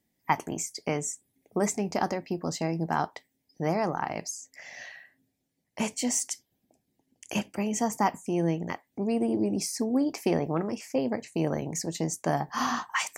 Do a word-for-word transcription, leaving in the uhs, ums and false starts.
at least, is listening to other people sharing about their lives. It just, it brings us that feeling, that really, really sweet feeling, one of my favorite feelings, which is the, oh, I